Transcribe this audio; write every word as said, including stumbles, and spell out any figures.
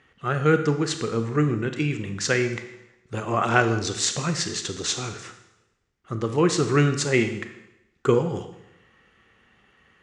I heard the whisper of Rune at evening saying, "There are islands of spices to the south," and the voice of Rune saying, "Go."